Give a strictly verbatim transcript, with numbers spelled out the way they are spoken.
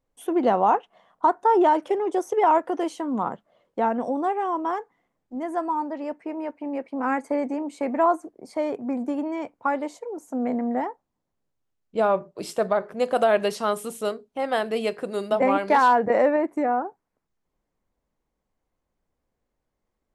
su bile var. Hatta yelken hocası bir arkadaşım var. Yani ona rağmen ne zamandır yapayım yapayım yapayım ertelediğim bir şey. Biraz şey bildiğini paylaşır mısın benimle? Ya işte bak ne kadar da şanslısın. Hemen de yakınında Denk varmış. geldi. Evet ya.